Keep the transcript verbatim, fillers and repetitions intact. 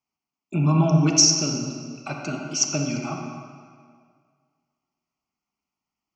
Au moment où Whetstone atteint Hispaniola,